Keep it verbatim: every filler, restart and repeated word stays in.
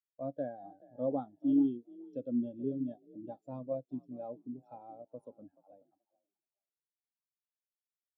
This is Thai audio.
ว่าแต่ระหว่างที่จะดำเนินเรื่องเนี่ยผมอยากทราบว่าจริงๆแล้วคุณลูกค้าประสบปัญหาอะไรครับ